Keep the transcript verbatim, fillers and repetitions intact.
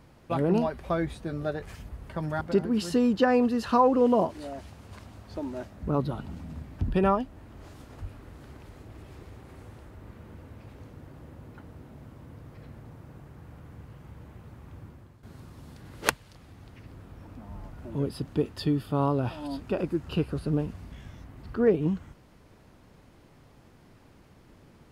black really? and white post and let it come round. Did we see James's hold or not? Yeah, some there. Well done. Pin eye. Oh, it's a bit too far left. Oh. Get a good kick or something. It's green.